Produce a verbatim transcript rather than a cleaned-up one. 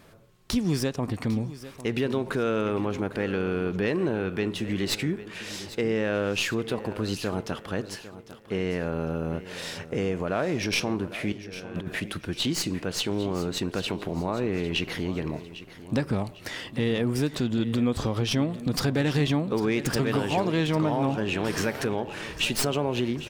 Qui vous êtes en quelques mots ? Eh bien donc, euh, moi je m'appelle Ben, Ben Tugulescu, et euh, je suis auteur, compositeur, interprète, et, euh, et voilà, et je chante depuis, depuis tout petit, c'est une passion, euh, c'est une passion pour moi, et j'écris également. D'accord, et vous êtes de, de notre région, notre très belle région ? Oui, très belle région. Grande région maintenant. Grande région, exactement. Je suis de Saint-Jean-d'Angély.